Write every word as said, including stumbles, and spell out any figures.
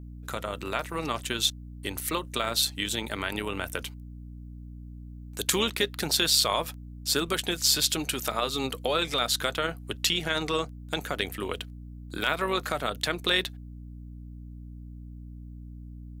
cut out lateral notches in float glass using a manual method. The toolkit consists of Silberschnitt System two thousand oil glass cutter with T-handle and cutting fluid, lateral cutout template,